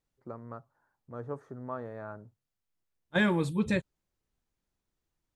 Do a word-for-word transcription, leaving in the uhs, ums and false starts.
لما ما يشوفش المية يعني. ايوه مظبوط.